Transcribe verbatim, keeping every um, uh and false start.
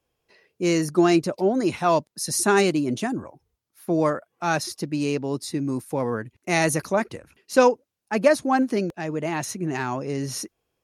is going to only help society in general for us to be able to move forward as a collective. So I guess one thing I would ask now is,